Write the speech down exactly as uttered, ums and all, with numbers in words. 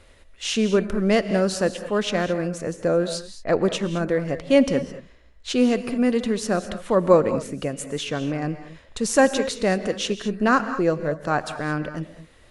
She would permit no such foreshadowings as those at which her mother had hinted. She had committed herself to forebodings against this young man, to such extent that she could not wheel her thoughts round and